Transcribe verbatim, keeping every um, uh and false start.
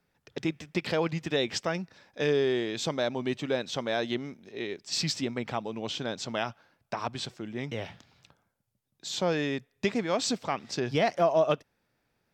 Det, det, det kræver lige det der ekstra, ikke? Øh, som er mod Midtjylland, som er hjemme, øh, sidste hjemmekamp mod Nordsjælland, som er derby selvfølgelig, ikke? Ja. Så øh, det kan vi også se frem til. Ja, og, og